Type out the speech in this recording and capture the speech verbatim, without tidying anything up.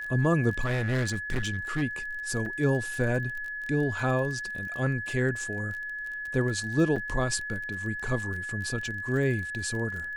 Among the pioneers of Pigeon Creek, so ill-fed, ill-housed, and uncared for, there was little prospect of recovery from such a grave disorder.